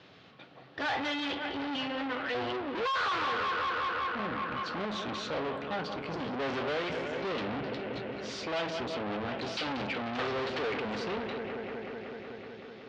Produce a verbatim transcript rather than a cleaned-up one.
Got any urine? No! Oh, it's mostly solid plastic, isn't it? There's a very thin slice of something like a sandwich on the way through it, can you see?